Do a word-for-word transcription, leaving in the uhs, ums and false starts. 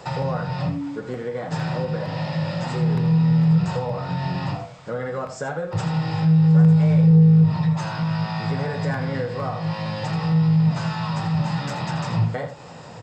four. Repeat it again. Open. Two, four. Then we're going to go up seven. So that's A. You can hit it down here as well. Okay?